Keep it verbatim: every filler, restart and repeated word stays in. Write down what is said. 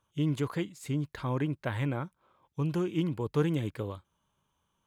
ᱤᱧ ᱡᱚᱠᱷᱮᱡ ᱥᱤᱧ ᱴᱷᱟᱶ ᱨᱤᱧ ᱛᱟᱦᱮᱱᱟ ᱩᱱᱫᱚ ᱤᱧ ᱵᱚᱛᱚᱨᱤᱧ ᱟᱹᱭᱠᱟᱹᱣᱟ ᱾